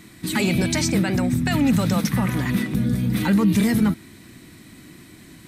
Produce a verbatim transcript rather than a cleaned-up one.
a jednocześnie będą w pełni wodoodporne. Albo drewno